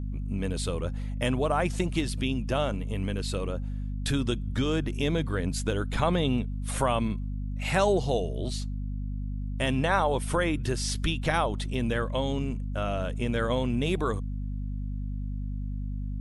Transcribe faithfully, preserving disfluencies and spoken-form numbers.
Minnesota, and what I think is being done in Minnesota to the good immigrants that are coming from hellholes and now afraid to speak out in their own uh, in their own neighborhood.